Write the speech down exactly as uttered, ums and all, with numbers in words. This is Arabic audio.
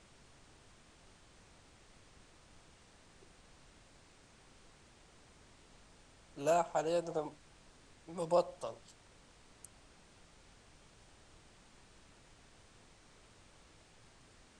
لا حاليا انا مبطل.